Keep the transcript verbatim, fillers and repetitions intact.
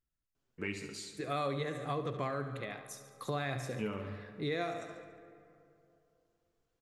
Vases. Oh yes. Oh, the barred cats. Classic. Yeah. Yeah.